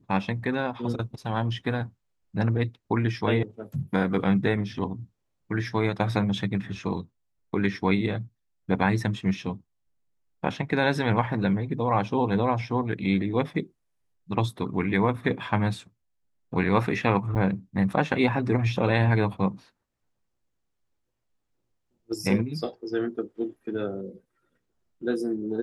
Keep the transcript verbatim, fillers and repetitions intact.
فعشان كده مم. حصلت مثلا معايا مشكلة إن أنا بقيت كل شوية ايوه فاهم. ب- ببقى متضايق من الشغل، كل شوية تحصل مشاكل في الشغل، كل شوية ببقى عايز أمشي من الشغل. فعشان كده لازم الواحد لما يجي يدور على شغل يدور على الشغل اللي يوافق دراسته، واللي يوافق حماسه، واللي يوافق شغفه فعلا. ما ينفعش أي حد يروح يشتغل أي حاجة وخلاص. بالظبط فاهمني؟ صح زي ما انت بتقول كده. لازم